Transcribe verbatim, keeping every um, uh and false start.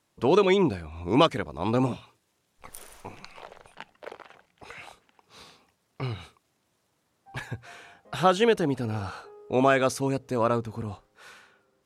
どうでもいいんだよ。うまければ何でも。初めて見たな、お前がそうやって笑うところ。